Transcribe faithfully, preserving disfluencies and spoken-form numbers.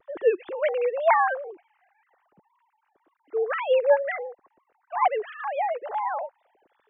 ดูให้เรื่องนั้นกลายเป็นข่าวใหญ่ไปแล้ว